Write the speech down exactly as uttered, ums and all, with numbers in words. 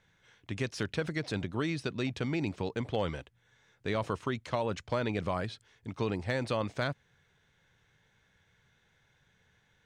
to get certificates and degrees that lead to meaningful employment. They offer free college planning advice, including hands-on F A F